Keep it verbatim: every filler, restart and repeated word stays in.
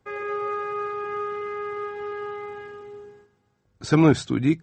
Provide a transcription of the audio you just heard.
Со мной в студии